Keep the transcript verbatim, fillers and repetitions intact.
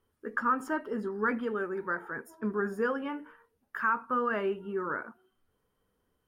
The concept is regularly referenced in Brazilian capoeira.